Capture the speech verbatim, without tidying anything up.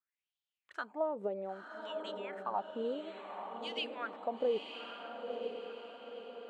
Portanto, lá venha um colaborador falar comigo e eu digo, olha, comprei.